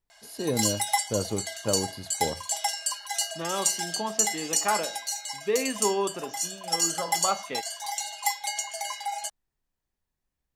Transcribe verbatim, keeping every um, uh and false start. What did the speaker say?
ser, né? Para outros esportes. Não, sim, com certeza. Cara, vez ou outra, assim, eu jogo basquete.